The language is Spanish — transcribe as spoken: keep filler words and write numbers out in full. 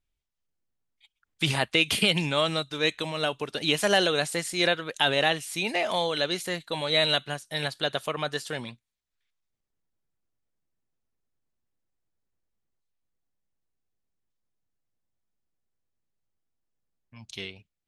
Fíjate que no, no tuve como la oportunidad. ¿Y esa la lograste ir a, a ver al cine o la viste como ya en la, plas- en las plataformas de streaming? Okay.